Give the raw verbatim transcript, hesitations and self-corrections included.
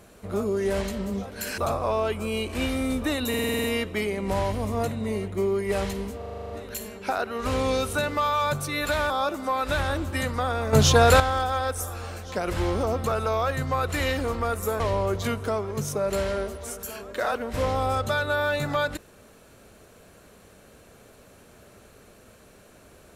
گویم سایه این دل بیمار میگویم هر روز ما تیرار مانند محشر است کرب و بلای ما ده مزاج و کوثر است کرب و بلای ما